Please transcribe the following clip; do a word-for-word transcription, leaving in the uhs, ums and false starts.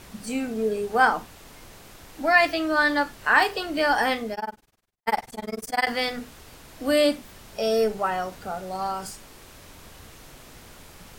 do really well. Where I think they'll end up, I think they'll end up at ten and seven with a wild card loss.